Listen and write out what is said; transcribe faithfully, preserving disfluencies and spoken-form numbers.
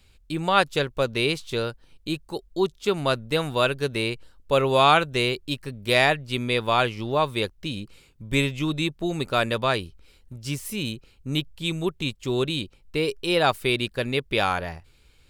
हिमाचल प्रदेश च इक उच्च मध्यम वर्ग दे परोआर दे इक गैर-जिम्मेवार युवा व्यक्ति बिरजू दी भूमिका नभाई, जिस्सी निक्की-मुट्टी चोरी ते हेरा-फेरी कन्नै प्यार ऐ।